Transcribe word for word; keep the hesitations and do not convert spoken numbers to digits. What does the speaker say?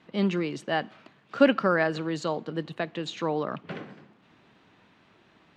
injuries that could occur as a result of the defective stroller.